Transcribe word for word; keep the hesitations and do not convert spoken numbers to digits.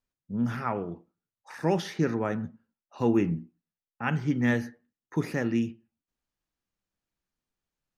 nghawl, Rhoshirwaun, Hywyn, Anhunedd, Pwllheli.